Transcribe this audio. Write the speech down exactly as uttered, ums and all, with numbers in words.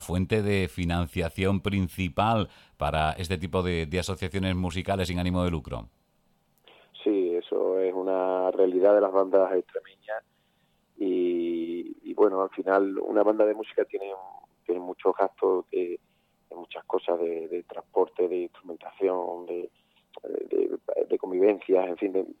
fuente de financiación principal para este tipo de, de asociaciones musicales sin ánimo de lucro. Sí, eso es una realidad de las bandas extremeñas y, y bueno, al final una banda de música tiene, tiene muchos gastos de, de muchas cosas, de, de transporte, de instrumentación, de, de, de convivencias, en fin, de,